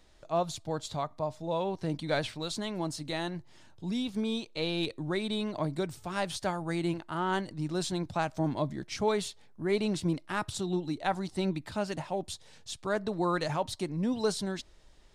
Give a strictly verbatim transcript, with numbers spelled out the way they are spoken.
of Sports Talk Buffalo. Thank you guys for listening. Once again, leave me a rating or a good five-star rating on the listening platform of your choice. Ratings mean absolutely everything because it helps spread the word. It helps get new listeners